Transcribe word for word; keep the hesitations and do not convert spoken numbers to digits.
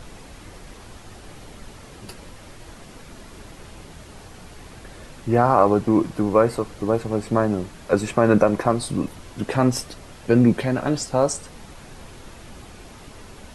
Ja, aber du, du weißt doch, du weißt doch, was ich meine. Also ich meine, dann kannst du, du kannst, wenn du keine Angst hast,